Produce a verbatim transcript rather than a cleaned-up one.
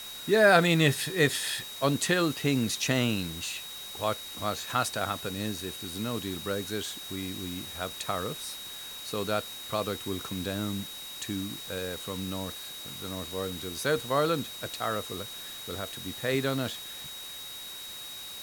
Yeah, I mean, if if until things change, what what has to happen is if there's a no-deal Brexit, we, we have tariffs, so that product will come down to uh, from north the north of Ireland to the south of Ireland. A tariff will will have to be paid on it.